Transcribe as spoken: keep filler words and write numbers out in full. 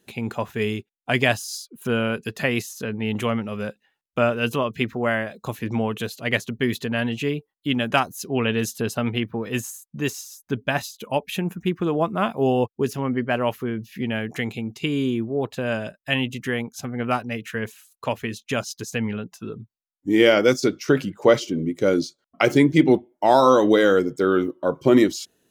King coffee, I guess, for the taste and the enjoyment of it. But there's a lot of people where coffee is more just, I guess, to boost in energy. You know, that's all it is to some people. Is this the best option for people that want that? Or would someone be better off with, you know, drinking tea, water, energy drink, something of that nature if coffee is just a stimulant to them? Yeah, that's a tricky question because I think people are aware that there are plenty of